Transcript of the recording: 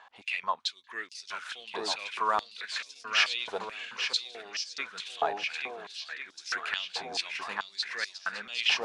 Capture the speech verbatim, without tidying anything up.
He came up to a group that had formed itself around shaven, tall, dignified, who was recounting something with great animation.